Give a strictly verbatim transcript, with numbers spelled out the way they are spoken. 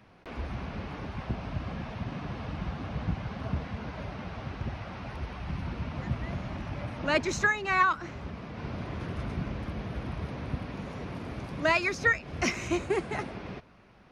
Let your string out. Let your string.